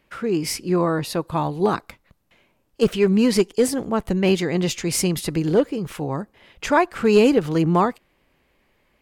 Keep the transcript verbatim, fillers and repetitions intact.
increase your so-called luck. If your music isn't what the major industry seems to be looking for, try creatively marketing